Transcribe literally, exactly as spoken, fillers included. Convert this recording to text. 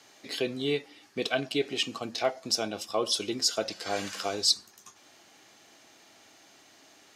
Grenier mit angeblichen Kontakten seiner Frau zu linksradikalen Kreisen.